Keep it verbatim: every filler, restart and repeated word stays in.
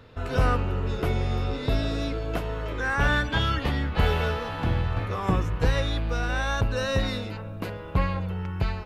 Come to me, and I know you will, 'cause day by day